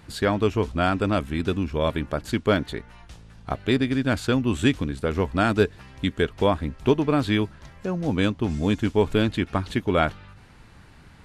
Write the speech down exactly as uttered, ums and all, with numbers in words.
inicial da jornada na vida do jovem participante. A peregrinação dos ícones da jornada, que percorrem todo o Brasil, é um momento muito importante e particular.